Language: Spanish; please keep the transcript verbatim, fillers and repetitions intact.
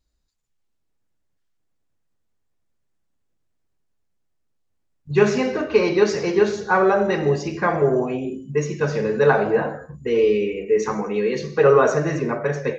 Yo siento que ellos, ellos hablan de música muy de situaciones de la vida, de, de desamor y eso, pero lo hacen desde una perspectiva